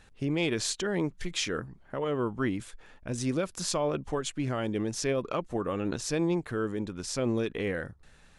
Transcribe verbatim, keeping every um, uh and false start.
He made a stirring picture, however brief, as he left the solid porch behind him and sailed upward on an ascending curve into the sunlit air.